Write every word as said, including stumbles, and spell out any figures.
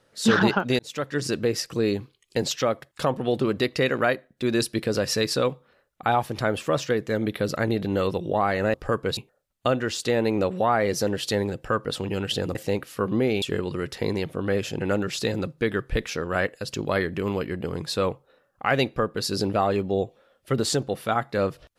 So the, the instructors that basically instruct comparable to a dictator, right? Do this because I say so. I oftentimes frustrate them because I need to know the why and I purpose. Understanding the why is understanding the purpose. When you understand the, I think for me, you're able to retain the information and understand the bigger picture, right? As to why you're doing what you're doing. So I think purpose is invaluable for the simple fact of